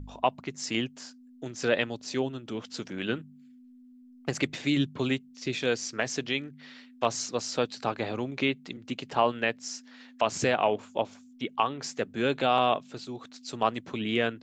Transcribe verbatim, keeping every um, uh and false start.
abgezielt unsere Emotionen durchzuwühlen. Es gibt viel politisches Messaging, was, was heutzutage herumgeht im digitalen Netz, was sehr auf, auf die Angst der Bürger versucht zu manipulieren,